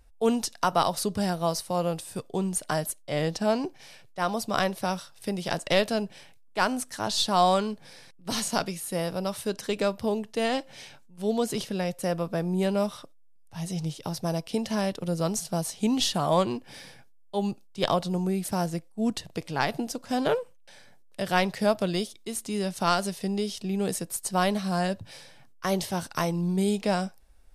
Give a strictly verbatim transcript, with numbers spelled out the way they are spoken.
und aber auch super herausfordernd für uns als Eltern. Da muss man einfach, finde ich, als Eltern ganz krass schauen, was habe ich selber noch für Triggerpunkte, wo muss ich vielleicht selber bei mir noch, weiß ich nicht, aus meiner Kindheit oder sonst was hinschauen, um die Autonomiephase gut begleiten zu können. Rein körperlich ist diese Phase, finde ich, Lino ist jetzt zweieinhalb, einfach ein mega